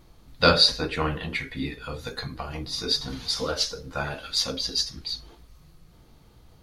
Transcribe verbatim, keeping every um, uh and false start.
Thus, the joint entropy of the combined system is less than that of subsystems.